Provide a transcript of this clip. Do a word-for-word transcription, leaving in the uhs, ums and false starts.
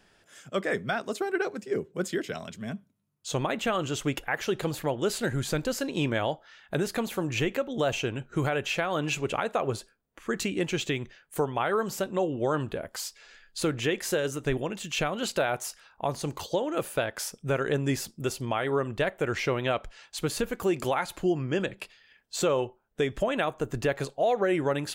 Okay, Matt, let's round it out with you. What's your challenge, man? So my challenge this week actually comes from a listener who sent us an email, and this comes from Jacob Leshin, who had a challenge which I thought was pretty interesting for Myram Sentinel Worm decks. So Jake says that they wanted to challenge the stats on some clone effects that are in these, this Myram deck that are showing up, specifically Glasspool Mimic. So they point out that the deck is already running